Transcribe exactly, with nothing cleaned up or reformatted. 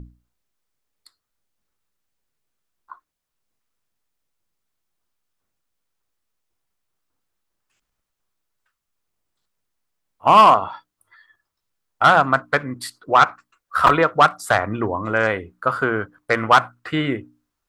อ๋ออ่ามันเป็นวัดเขาเรียกวัดแสนหลวงเลยก็คือเป็นวัดที่